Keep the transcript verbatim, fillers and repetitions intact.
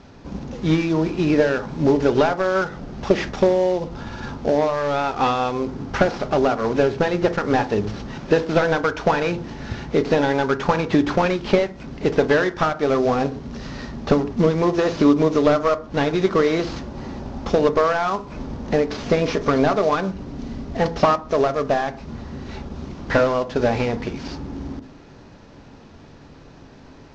you either move the lever, push pull, or uh, um, press a lever. There's many different methods. This is our number twenty. It's in our number twenty-two twenty kit. It's a very popular one. To remove this, you would move the lever up ninety degrees, pull the burr out, and exchange it for another one, and plop the lever back parallel to the handpiece.